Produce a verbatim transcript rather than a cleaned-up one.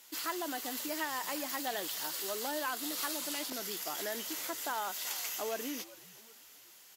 الحله ما كان فيها اي حاجه لازقه، والله العظيم الحله طلعت نظيفه. انا نسيت حتى اوريلكم.